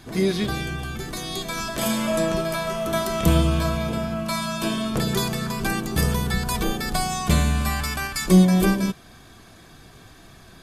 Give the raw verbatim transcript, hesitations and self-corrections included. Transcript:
quinze.